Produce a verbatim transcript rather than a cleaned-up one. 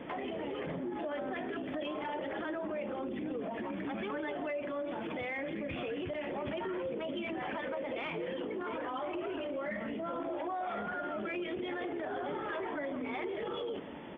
So it's like a place, a tunnel where it goes through. I think like where it goes upstairs for shade. Or maybe we should make it into kind of like a net. Well, we're using like the other stuff for a net.